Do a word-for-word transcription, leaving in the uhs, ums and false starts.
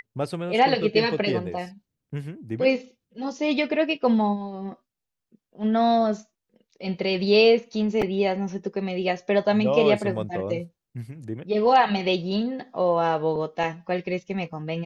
Más o menos, Era lo que ¿cuánto te iba a tiempo preguntar. tienes? Ujú, dime. Pues, no sé, yo creo que como unos entre diez, quince días, no sé tú qué me digas, pero también No, quería es un montón. preguntarte, Ujú, dime. ¿llego a Medellín o a Bogotá? ¿Cuál crees que me convenga?